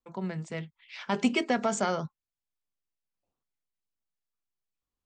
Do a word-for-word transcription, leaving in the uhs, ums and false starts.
convencer. ¿A ti qué te ha pasado?